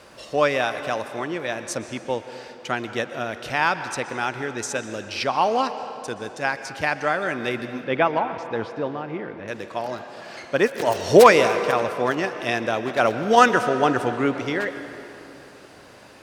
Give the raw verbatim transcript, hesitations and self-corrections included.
Hoya, California. We had some people trying to get a cab to take them out here. They said La Jolla to the taxi cab driver, and they didn't. They got lost. They're still not here. They had to call in. But it's La Jolla, California, and uh, we've got a wonderful, wonderful group here.